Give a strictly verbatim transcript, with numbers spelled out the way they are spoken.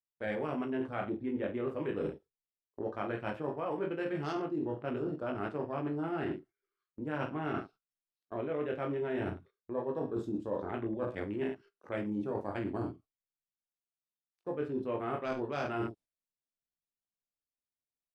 แต่ว่ามันยังขาดอยู่เพียงอย่างเดียวแล้วสำเร็จเลยบอกขาดอะไรขาดช่องฟ้าไม่ไปได้ไปหามาที่บอกท่านเอ้ยการหาช่องฟ้ามันง่ายยากมากเอาแล้วเราจะทำยังไงอ่ะเราก็ต้องไปสืบสอบหาดูว่าแถวนี้ใครมีช่องฟ้าอยู่บ้างก็ไปสืบสอบหาปรากฏว่านะ